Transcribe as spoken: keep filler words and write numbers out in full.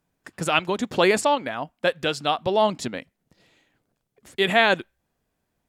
because I'm going to play a song now that does not belong to me. It had